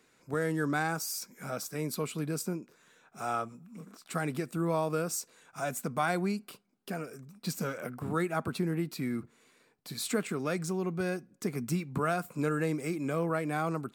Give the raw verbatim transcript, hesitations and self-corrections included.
wearing your masks, uh, staying socially distant, um, trying to get through all this. Uh, it's the bye week, kind of just a, a great opportunity to to stretch your legs a little bit, take a deep breath. Notre Dame eight and oh right now, number